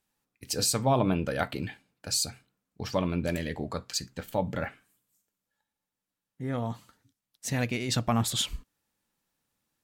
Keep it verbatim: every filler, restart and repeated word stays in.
itse asiassa valmentajakin tässä. Uusi valmentaja neljä kuukautta sitten, Fabre. Joo, sielläkin iso panostus.